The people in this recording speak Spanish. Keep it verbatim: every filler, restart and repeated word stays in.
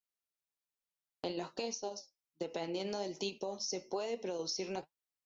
En los quesos, dependiendo del tipo, se puede producir una